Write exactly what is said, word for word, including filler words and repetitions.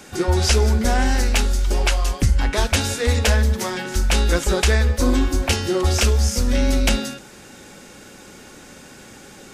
You're so nice, I got to say that twice. You're so gentle, you're so sweet.